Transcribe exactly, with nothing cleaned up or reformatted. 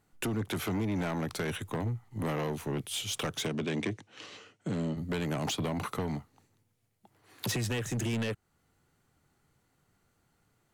Toen ik de familie namelijk tegenkwam, waarover we het straks hebben, denk ik, uh, ben ik naar Amsterdam gekomen. Sinds negentien drieënnegentig